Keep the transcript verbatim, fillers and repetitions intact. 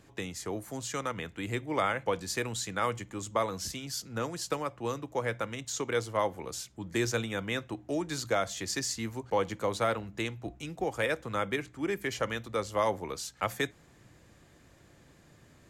potência ou funcionamento irregular pode ser um sinal de que os balancins não estão atuando corretamente sobre as válvulas. O desalinhamento ou desgaste excessivo pode causar um tempo incorreto na abertura e fechamento das válvulas, afetando